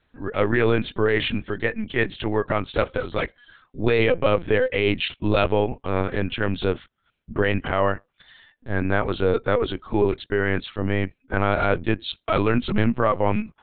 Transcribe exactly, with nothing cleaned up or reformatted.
a real inspiration for getting kids to work on stuff that was like way above their age level uh, in terms of brain power. And that was a that was a cool experience for me. And I, I did I learned some improv on